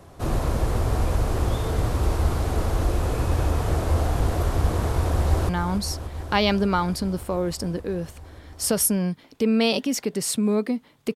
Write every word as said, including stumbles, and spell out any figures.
Nouns. I am the mountain, the forest and the earth. Så sådan, det magiske, det smukke, det